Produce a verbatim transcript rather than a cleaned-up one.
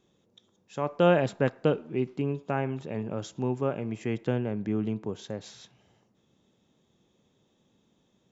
shorter expected waiting times and a smoother administration and billing process